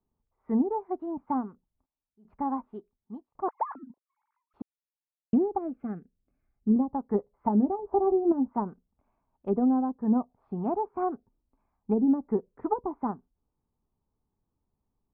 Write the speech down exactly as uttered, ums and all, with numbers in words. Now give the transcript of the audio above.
すみれ夫人さん、市川市みちこさん、雄大さん、港区侍サラリーマンさん、江戸川区のしげるさん、練馬区久保田さん、